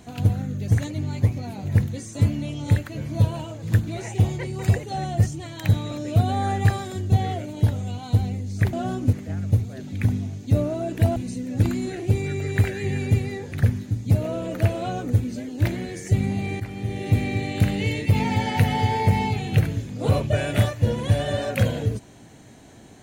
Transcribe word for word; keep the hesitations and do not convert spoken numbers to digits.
Descending like a cloud, descending like a cloud. You're standing with us now, Lord, unveil our eyes. You're the reason we're here. You're the reason we're singing. Open up the heavens.